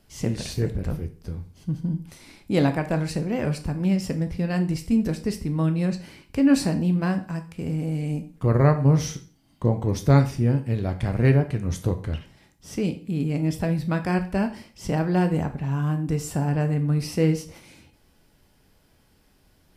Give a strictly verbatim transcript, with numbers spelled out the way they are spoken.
sé perfecto. Sé perfecto. Y en la carta a los Hebreos también se mencionan distintos testimonios que nos animan a que corramos con constancia en la carrera que nos toca. Sí, y en esta misma carta se habla de Abraham, de Sara, de Moisés.